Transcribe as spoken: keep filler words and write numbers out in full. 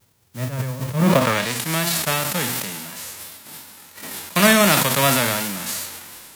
メダルを取ることができましたと言っています。このようなことわざがあります。